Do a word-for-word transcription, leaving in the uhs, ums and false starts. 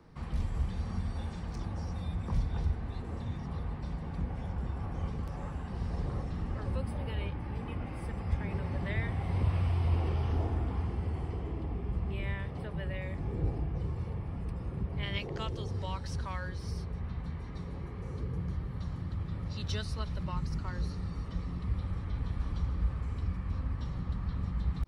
Just left the box cars.